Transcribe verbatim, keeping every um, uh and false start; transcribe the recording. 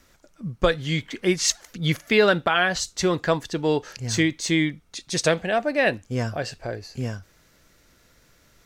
but you it's you feel embarrassed, too uncomfortable yeah. to to just open it up again. Yeah, I suppose. Yeah.